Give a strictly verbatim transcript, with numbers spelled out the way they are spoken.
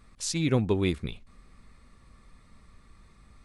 See, you don't believe me.